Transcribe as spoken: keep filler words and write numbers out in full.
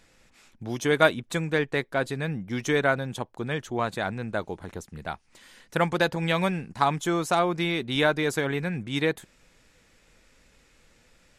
무죄가 입증될 때까지는 유죄라는 접근을 좋아하지 않는다고 밝혔습니다. 트럼프 대통령은 다음 주 사우디 리야드에서 열리는 미래